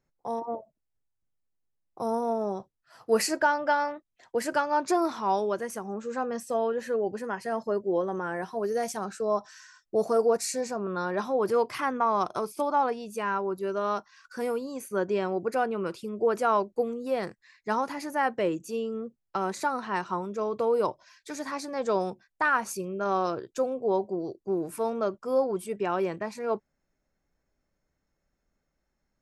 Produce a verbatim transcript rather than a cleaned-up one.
哦哦，我是刚刚，我是刚刚正好我在小红书上面搜，就是我不是马上要回国了嘛，然后我就在想说，我回国吃什么呢？然后我就看到了，呃，搜到了一家我觉得很有意思的店，我不知道你有没有听过，叫宫宴。然后它是在北京、呃上海、杭州都有，就是它是那种大型的中国古古风的歌舞剧表演，但是又